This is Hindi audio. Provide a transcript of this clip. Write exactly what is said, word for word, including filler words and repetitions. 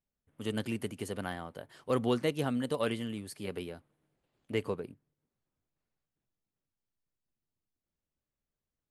वो जो नकली तरीके से बनाया होता है, और बोलते हैं कि हमने तो ओरिजिनल यूज़ किया है भैया। देखो भाई।